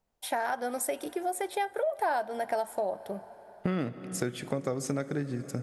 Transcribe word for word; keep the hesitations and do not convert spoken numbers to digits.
Chado, eu não sei o que que você tinha aprontado naquela foto. Hum, se eu te contar, você não acredita.